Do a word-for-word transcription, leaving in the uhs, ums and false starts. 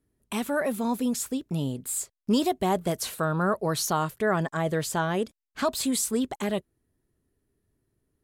Ever-evolving sleep needs. Need a bed that's firmer or softer on either side? Helps you sleep at a